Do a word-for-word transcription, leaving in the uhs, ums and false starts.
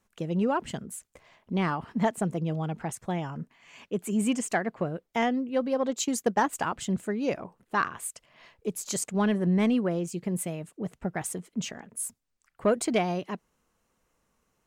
giving you options. Now, that's something you'll want to press play on. It's easy to start a quote, and you'll be able to choose the best option for you fast. It's just one of the many ways you can save with Progressive Insurance. Quote today at